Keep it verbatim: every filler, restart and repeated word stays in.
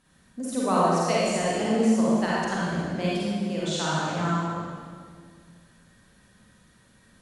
Mister Waller's face had the unuseful effect on him of making him feel shy and awkward.